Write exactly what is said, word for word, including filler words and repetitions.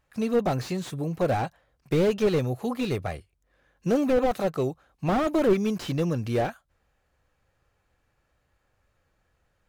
निबो बांसिन सुबुंफोरा बे गेलेमुखौ गेलेबाय। नों बे बाथ्राखौ माबोरै मिन्थिनो मोनदिया?